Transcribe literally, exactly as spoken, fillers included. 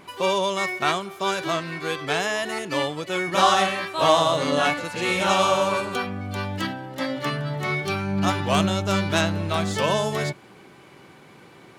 All hath found five hundred men in all with a rifle at the T-O. And one of the men I saw was